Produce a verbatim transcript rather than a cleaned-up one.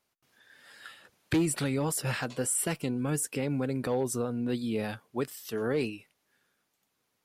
Beasley also had the second most game-winning goals on the year, with three.